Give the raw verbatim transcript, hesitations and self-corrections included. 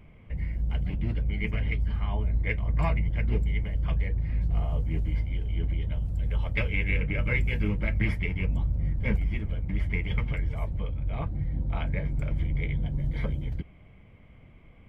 And to do the minimal head count, and then or not, you can do a minimal head count. Then uh, we'll be you, you'll be in, a, in the hotel area. We are very near to Wembley Stadium. Uh. Then visit the Wembley Stadium, for example. Uh, uh, that's the free day in London. That's what you can do.